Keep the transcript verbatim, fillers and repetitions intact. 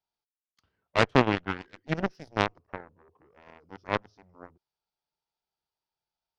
I totally agree. And even if she's not the power broker, uh, there's obviously more